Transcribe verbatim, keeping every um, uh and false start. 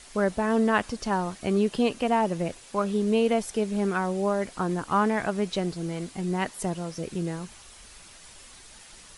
We're bound not to tell, and you can't get out of it, for he made us give him our word on the honor of a gentleman, and that settles it, you know."